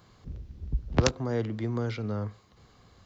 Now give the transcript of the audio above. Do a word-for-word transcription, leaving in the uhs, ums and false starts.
как моя любимая жена